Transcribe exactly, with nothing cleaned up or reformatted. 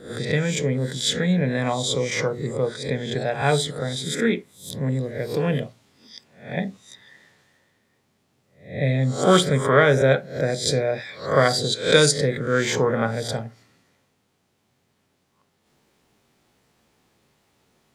image when you look at the screen, and then also a sharply focused image of that house across the street when you look out the window. Okay? And fortunately for us, that, that uh, process does take a very short amount of time.